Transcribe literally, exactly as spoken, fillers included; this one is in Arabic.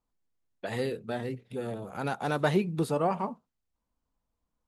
بهيج بهيج انا انا بهيج بصراحة.